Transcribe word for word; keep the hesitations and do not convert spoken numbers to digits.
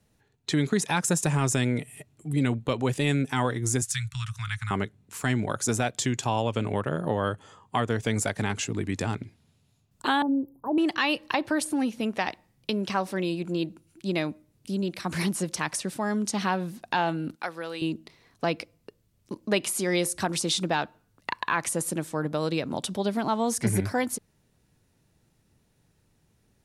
to increase access to housing, you know, but within our existing political and economic frameworks. Is that too tall of an order, or are there things that can actually be done? Um, I mean, I, I personally think that in California, you'd need, you know, you need comprehensive tax reform to have um, a really like like serious conversation about access and affordability at multiple different levels, because mm-hmm. the current